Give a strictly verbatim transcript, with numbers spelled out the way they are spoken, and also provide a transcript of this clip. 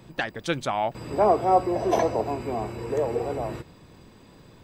逮个正着。你刚有看到宾士车走上去吗？没有，没看到。